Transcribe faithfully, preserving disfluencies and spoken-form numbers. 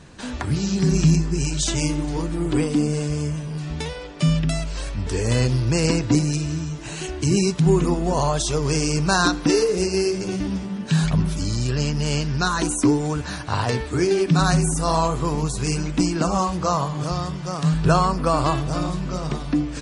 Really wish it would rain, then maybe it would wash away my pain. I'm feeling in my soul, I pray my sorrows will be long gone, long gone, long gone, long gone.